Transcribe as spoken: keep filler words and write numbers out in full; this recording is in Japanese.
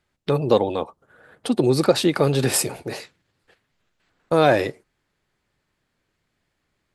なんだろうな。ちょっと難しい感じですよね。はい。